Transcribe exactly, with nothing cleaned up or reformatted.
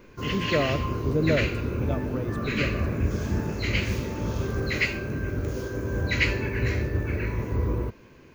His guard was alert with upraised projectiles.